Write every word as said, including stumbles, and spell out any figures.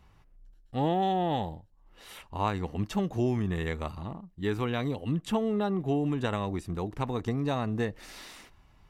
어. 아, 이거 엄청 고음이네, 얘가. 예솔양이 엄청난 고음을 자랑하고 있습니다. 옥타브가 굉장한데,